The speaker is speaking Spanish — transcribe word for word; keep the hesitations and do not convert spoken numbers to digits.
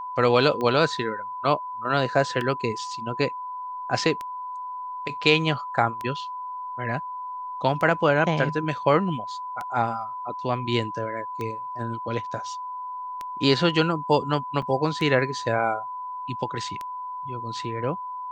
Pero vuelvo, vuelvo a decir, ¿verdad? No, no nos deja de ser lo que es, sino que hace pequeños cambios, ¿verdad? Como para poder Sí, adaptarte mejor nomás a, a- a tu ambiente, ¿verdad? Que, en el cual estás. Y eso yo no, puedo- no, no puedo considerar que sea hipocresía. Yo considero